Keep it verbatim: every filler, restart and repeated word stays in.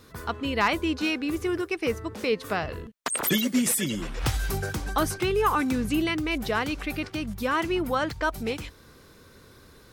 अपनी राय दीजिए बीबीसी उर्दू के फेसबुक पेज पर। बीबीसी। ऑस्ट्रेलिया और न्यूजीलैंड में जारी क्रिकेट के ग्यारहवीं वर्ल्ड कप में